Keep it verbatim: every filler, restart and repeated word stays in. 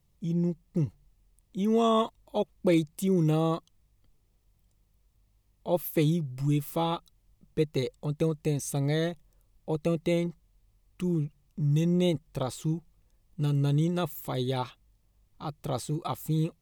inuku, iwa okpeitiuna ofeibuefa bete ontem-ontem sangae ontem-ontem tu nene trasu, nanani nafaya atrasu afin